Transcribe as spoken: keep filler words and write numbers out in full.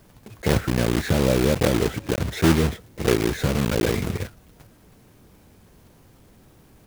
Tras finalizar la guerra, los lanceros regresaron a la India.